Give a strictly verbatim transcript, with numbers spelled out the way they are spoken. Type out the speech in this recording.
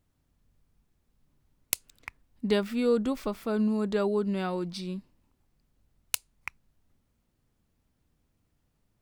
Ɖeviwo ɖo fefenuwo ɖe wo nɔewo dzi.